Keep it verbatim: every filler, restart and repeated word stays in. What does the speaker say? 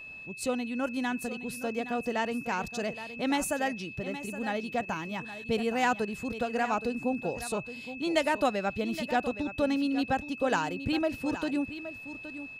Esecuzione di un'ordinanza di custodia cautelare in carcere emessa dal G I P del Tribunale di Catania per il reato di furto aggravato in concorso. L'indagato aveva pianificato tutto nei minimi particolari. Prima il furto di un